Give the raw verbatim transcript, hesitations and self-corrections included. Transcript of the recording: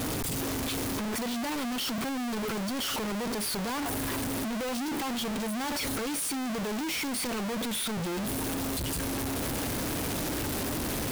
Утверждая нашу полную поддержку работы суда, мы должны также признать поистине выдающуюся работу судей.